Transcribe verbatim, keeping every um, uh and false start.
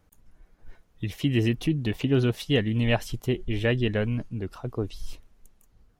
Il fit des études de philosophie à l'université Jagellonne de Cracovie.